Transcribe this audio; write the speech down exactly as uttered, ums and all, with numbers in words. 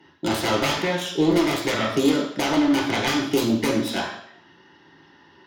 Las salvajes húmedas de rocío daban una fragancia intensa.